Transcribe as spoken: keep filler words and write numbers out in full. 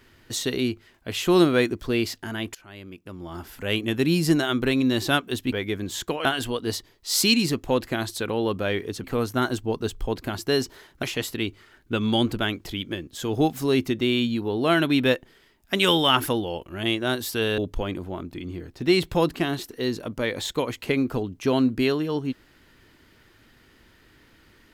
the city, I show them about the place, and I try and make them laugh, right? Now, the reason that I'm bringing this up is because given Scotland, that is what this series of podcasts are all about. It's because that is what this podcast is. Irish history, the Montebank treatment. So hopefully today you will learn a wee bit and you'll laugh a lot, right? That's the whole point of what I'm doing here. Today's podcast is about a Scottish king called John Balliol. He